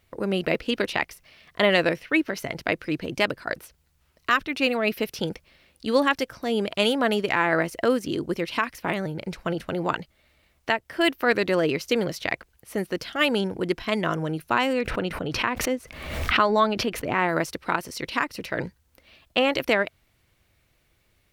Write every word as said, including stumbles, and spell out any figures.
were made by paper checks and another three percent by prepaid debit cards. After January fifteenth, you will have to claim any money the I R S owes you with your tax filing in twenty twenty-one. That could further delay your stimulus check, since the timing would depend on when you file your twenty twenty taxes, how long it takes the I R S to process your tax return, and if there are